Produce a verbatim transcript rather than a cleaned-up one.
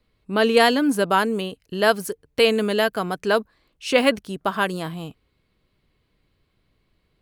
ملیالم زبان میں لفظ تینملا کا مطلب شہد کی پہاڑیاں ہے۔